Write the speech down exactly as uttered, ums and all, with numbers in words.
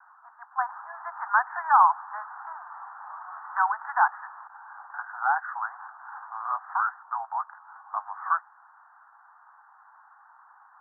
If you play music in Montreal, then Steve. No introduction. This is actually the first notebook of a first